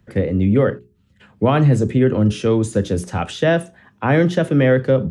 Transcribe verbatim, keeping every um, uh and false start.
in New York. Ron has appeared on shows such as Top Chef, Iron Chef America,